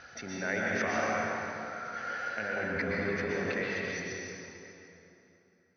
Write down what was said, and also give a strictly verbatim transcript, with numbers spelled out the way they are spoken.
nineteen ninety-five, and I would go to different locations.